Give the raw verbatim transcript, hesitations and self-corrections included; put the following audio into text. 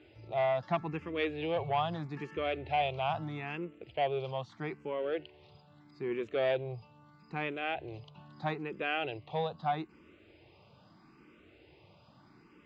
Uh, a couple different ways to do it. One is to just go ahead and tie a knot in the end. That's probably the most straightforward. So you just go ahead and tie a knot and tighten it down and pull it tight.